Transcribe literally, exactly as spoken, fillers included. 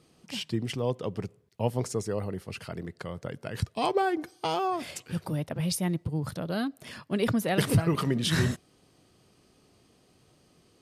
Stimme schlägt, aber Anfangs des Jahres habe ich fast keine mehr gehabt. Da habe ich gedacht, oh mein Gott! Ja gut, aber hast du sie ja nicht gebraucht, oder? Und ich muss ehrlich ich sagen... Ich brauche meine Stimme.